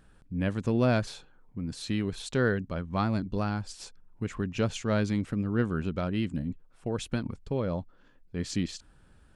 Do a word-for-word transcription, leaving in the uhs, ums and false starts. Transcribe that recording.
Nevertheless, when the sea was stirred by violent blasts, which were just rising from the rivers about evening, forespent with toil, they ceased.